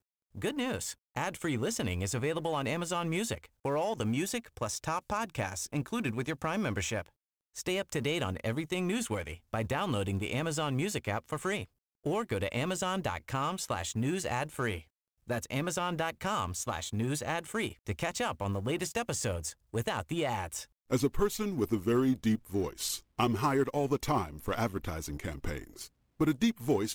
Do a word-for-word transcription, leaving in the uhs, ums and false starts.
Good news. Ad-free listening is available on Amazon Music for all the music plus top podcasts included with your Prime membership. Stay up to date on everything newsworthy by downloading the Amazon Music app for free or go to amazon.com slash news ad free. That's amazon.com slash news ad free to catch up on the latest episodes without the ads. As a person with a very deep voice, I'm hired all the time for advertising campaigns. But a deep voice